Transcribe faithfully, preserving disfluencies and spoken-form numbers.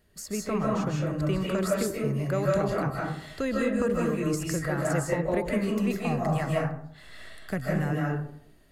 Svito Mašo in ob tem krstil enega otroka. To je bil prvi obisk Gaze po prekinitvi ognja. Kardinal